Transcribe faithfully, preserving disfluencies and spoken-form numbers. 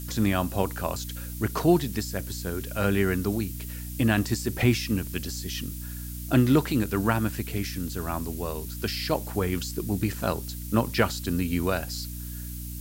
in the Arm podcast recorded this episode earlier in the week in anticipation of the decision and looking at the ramifications around the world, the shockwaves that will be felt, not just in the U S.